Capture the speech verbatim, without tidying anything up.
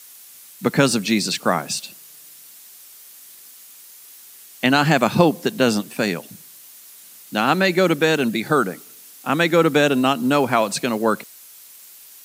because of Jesus Christ. And I have a hope that doesn't fail. Now, I may go to bed and be hurting. I may go to bed and not know how it's going to work.